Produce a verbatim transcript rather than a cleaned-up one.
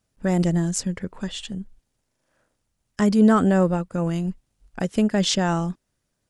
Brandon answered her question. I do not know about going. I think I shall.